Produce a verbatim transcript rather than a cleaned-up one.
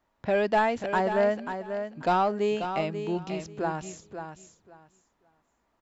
Paradise Island, Gul Link and Bugis Plus.